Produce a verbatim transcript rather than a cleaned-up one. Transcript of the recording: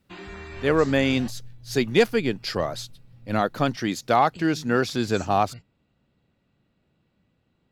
There remains significant trust in our country's doctors, nurses, and hospitals.